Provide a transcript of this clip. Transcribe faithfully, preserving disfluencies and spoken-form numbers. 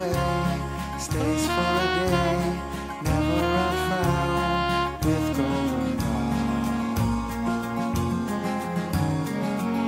Stays for a day, never a frown with golden